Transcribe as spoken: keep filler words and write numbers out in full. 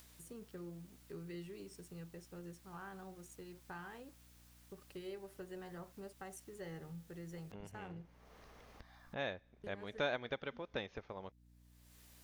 Sim, que eu, eu vejo isso, assim, a pessoa às vezes fala, ah, não, você pai, porque eu vou fazer melhor que meus pais fizeram, por exemplo, Uhum. sabe? É, E é às muita, vezes, é muita prepotência falar uma